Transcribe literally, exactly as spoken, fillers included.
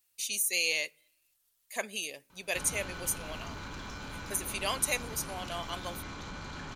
She said, come here. You better tell me what's going on. Because if you don't tell me what's going on, I'm going to